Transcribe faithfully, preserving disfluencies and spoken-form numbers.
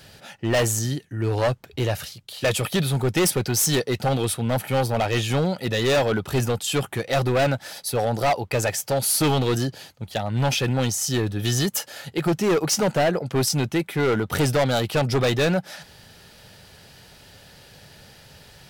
l'Asie, l'Europe et l'Afrique. La Turquie, de son côté, souhaite aussi étendre son influence dans la région et d'ailleurs, le président turc Erdogan se rendra au Kazakhstan ce vendredi. Donc il y a un enchaînement ici de visites. Et côté occidental, on peut aussi noter que le président américain Joe Biden